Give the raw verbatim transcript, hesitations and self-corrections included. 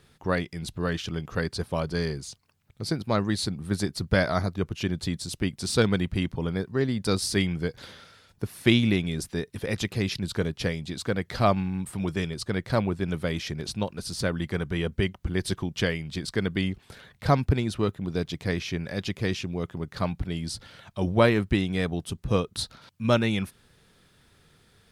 great inspirational and creative ideas. Now, since my recent visit to Tibet, I had the opportunity to speak to so many people, and it really does seem that the feeling is that if education is going to change, it's going to come from within. It's going to come with innovation. It's not necessarily going to be a big political change. It's going to be companies working with education, education working with companies, a way of being able to put money in